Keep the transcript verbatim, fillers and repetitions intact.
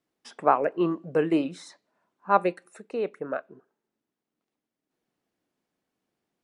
Skoalle yn Belize haw ik ferkeapje moatten.